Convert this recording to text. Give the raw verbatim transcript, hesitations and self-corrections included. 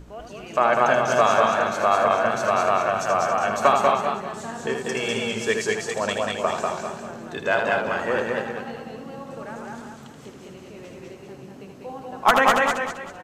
five times five times five times five times five times five. fifteen, six, six, twenty, twenty-five. Did that one in my head. Our next, our next,